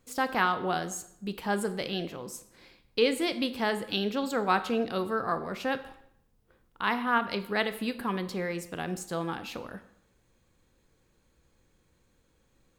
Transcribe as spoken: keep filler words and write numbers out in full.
stuck out was because of the angels. Is it because angels are watching over our worship? I have I've read a few commentaries, but I'm still not sure.